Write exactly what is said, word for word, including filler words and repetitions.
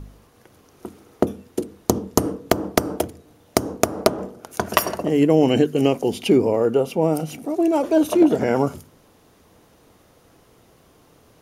Yeah, you don't want to hit the knuckles too hard. That's why it's probably not best to use a hammer.